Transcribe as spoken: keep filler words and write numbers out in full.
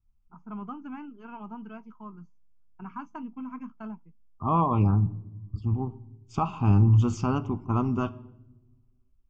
اصل رمضان زمان غير رمضان دلوقتي خالص. انا حاسه ان كل حاجه اختلفت. اه يعني مظبوط صح، يعني المسلسلات والكلام ده